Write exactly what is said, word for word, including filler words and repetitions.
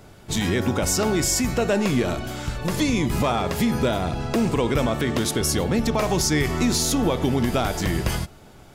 De Educação e Cidadania. Viva a Vida! Um programa feito especialmente para você e sua comunidade.